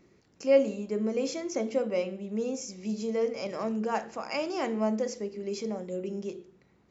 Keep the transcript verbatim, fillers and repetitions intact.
clearly the Malaysian central bank remains vigilant and on guard for any unwanted speculation on the ringgit